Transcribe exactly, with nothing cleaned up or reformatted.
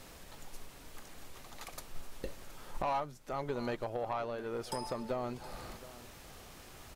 Oh, I'm, I'm gonna make a whole highlight of this once I'm done.